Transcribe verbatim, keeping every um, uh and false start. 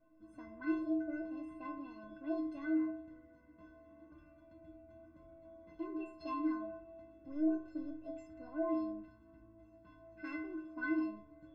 So my equal is seven. Great job! In this channel, we will keep exploring, having fun,